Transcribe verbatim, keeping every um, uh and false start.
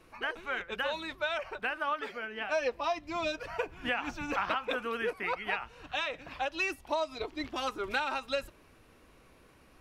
That's fair. It's that's, only fair. That's only fair, yeah. Hey, if I do it, yeah, you should... I have to do this thing, yeah. Hey, at least positive. Think positive. Now it has less